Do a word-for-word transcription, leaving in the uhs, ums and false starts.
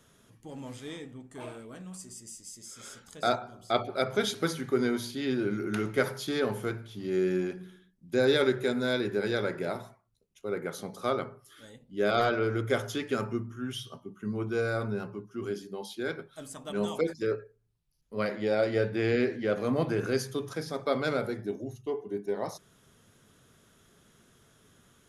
pour manger. Donc, euh, ouais, non, c'est c'est- c'est- c'est- c'est- c'est très sympa Ah, aussi. ap- Après, je sais pas si tu connais aussi le, le quartier en fait qui est derrière le canal et derrière la gare. Tu vois, la gare centrale. Ouais. Il y a le, le quartier qui est un peu plus, un peu plus moderne et un peu plus résidentiel. Mais Amsterdam en fait, Nord. il y a, ouais, il y a, il y a des, il y a vraiment des restos très sympas, même avec des rooftops ou des terrasses.